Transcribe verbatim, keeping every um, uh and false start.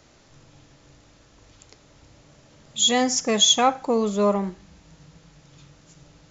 женская шапка узором